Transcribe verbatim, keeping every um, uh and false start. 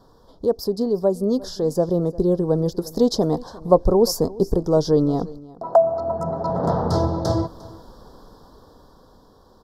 и обсудили возникшие за время перерыва между встречами вопросы и предложения.